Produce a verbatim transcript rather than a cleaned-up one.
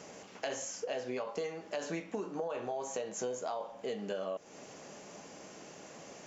as as we obtain as we put more and more sensors out in the